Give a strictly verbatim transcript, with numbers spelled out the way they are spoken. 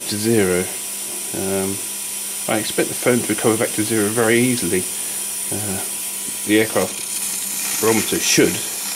to zero. Um, I expect the phone to recover back to zero very easily. Uh, the aircraft barometer should